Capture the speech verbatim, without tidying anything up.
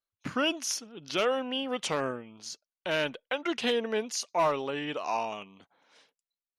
Prince Jeremy returns, and entertainments are laid on.